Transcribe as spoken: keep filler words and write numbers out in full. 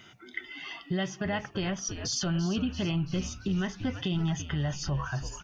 Las brácteas son muy diferentes y más pequeñas que las hojas.